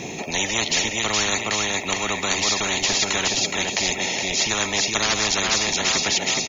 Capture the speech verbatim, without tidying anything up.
Největší projekt, projekt novodobé historie České republiky. Cílem je právě zajistit bezpečnost